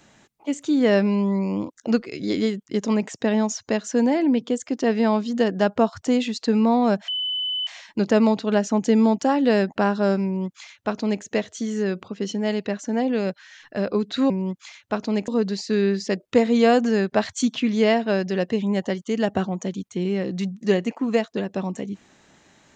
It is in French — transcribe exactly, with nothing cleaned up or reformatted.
Qu'est-ce qui, hem donc il y a il y a ton expérience personnelle, mais qu'est-ce que tu avais envie d'a d'apporter justement, heu, notamment autour de la santé mentale, heu, par, hem, par ton expertise, heu, professionnelle et personnelle, heu heu, autour, mmh, par ton ex de ce cette période, heu, particulière, heu, de la périnatalité, de la parentalité, heu, du de la découverte de la parentalité?